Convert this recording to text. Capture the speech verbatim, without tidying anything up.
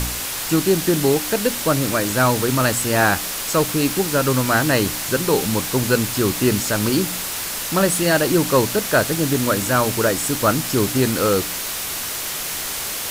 Triều Tiên tuyên bố cắt đứt quan hệ ngoại giao với Malaysia sau khi quốc gia Đông Nam Á này dẫn độ một công dân Triều Tiên sang Mỹ. Malaysia đã yêu cầu tất cả các nhân viên ngoại giao của Đại sứ quán Triều Tiên ở